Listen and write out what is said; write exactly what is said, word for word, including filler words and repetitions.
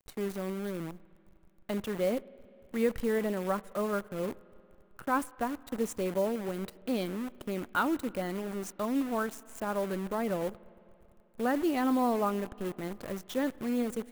to his own room, entered it, reappeared in a rough overcoat, crossed back to the stable, went in, came out again with his own horse saddled and bridled, led the animal along the pavement as gently as if